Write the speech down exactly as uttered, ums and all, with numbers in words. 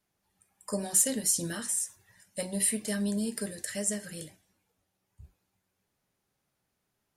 Commencée le six mars, elle ne fut terminée que le treize avril.